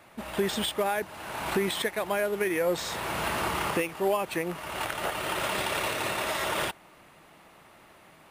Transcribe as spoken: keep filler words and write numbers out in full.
Please subscribe. Please check out my other videos. Thank you for watching.